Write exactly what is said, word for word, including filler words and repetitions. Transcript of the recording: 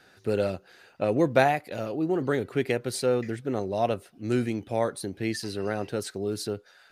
But uh, uh, we're back. Uh, we want to bring a quick episode. There's been a lot of moving parts and pieces around Tuscaloosa.